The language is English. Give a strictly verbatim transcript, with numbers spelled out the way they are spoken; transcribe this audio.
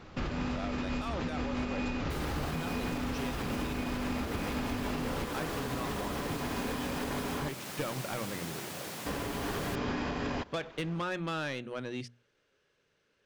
So I was like, oh, that was right. I do not want to. I don't. I don't think anybody does. But in my mind, one of these